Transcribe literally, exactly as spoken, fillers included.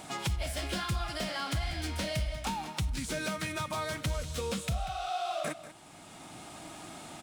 es el clamor de la mente. Dice la mina paga impuestos.